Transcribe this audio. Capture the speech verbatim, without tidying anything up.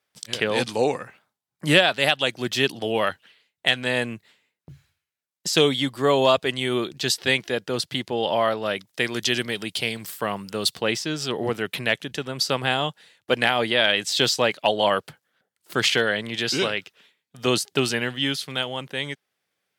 yeah, killed. They had lore. Yeah, they had like legit lore. And then, so you grow up and you just think that those people are like, they legitimately came from those places or they're connected to them somehow. But now, yeah, it's just like a LARP for sure. And you just yeah. like, those those interviews from that one thing,